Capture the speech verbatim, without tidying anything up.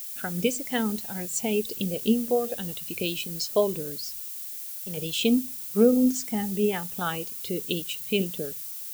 from this account are saved in the Import and Notifications folders. In addition, rules can be applied to each filter.